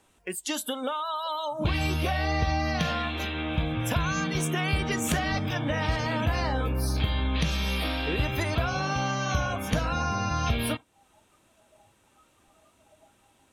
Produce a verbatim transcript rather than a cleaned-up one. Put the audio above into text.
It's just a long weekend, tiny stage and second hands. If it all stops.